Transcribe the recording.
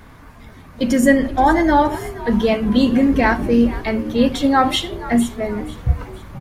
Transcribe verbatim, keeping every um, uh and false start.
It is an on and off, again vegan cafe and catering option as well.